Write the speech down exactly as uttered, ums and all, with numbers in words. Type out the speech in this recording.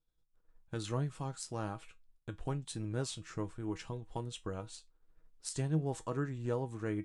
As Running Fox laughed and pointed to the medicine trophy which hung upon his breast, Standing Wolf uttered a yell of rage